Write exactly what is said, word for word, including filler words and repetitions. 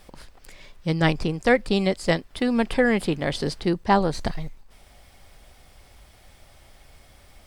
In nineteen thirteen, it sent two maternity nurses to Palestine.